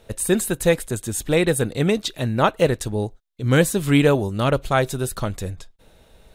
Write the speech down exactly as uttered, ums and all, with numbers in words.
that since the text is displayed as an image and not editable, Immersive Reader will not apply to this content.